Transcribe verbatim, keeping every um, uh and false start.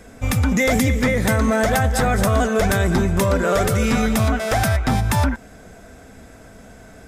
देही पे हमारा चढ़ल नहीं बरदी।